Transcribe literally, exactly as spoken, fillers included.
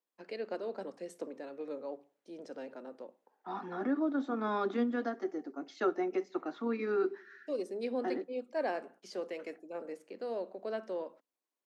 書けるかどうかのテストみたいな部分が大きいんじゃないかなと。あ、なるほど。その順序立ててとか起承転結とかそういう。そうですね。日本的に言ったら起承転結なんですけど、ここだと